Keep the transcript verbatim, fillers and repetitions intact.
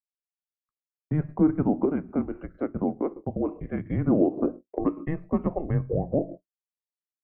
a স্কোয়ারকে দরকার, a square ম্যাট্রিক্সটাকে দরকার। তো তোমার এটা এই যে আছে, আমরা a স্কোয়ার যখন বের করবো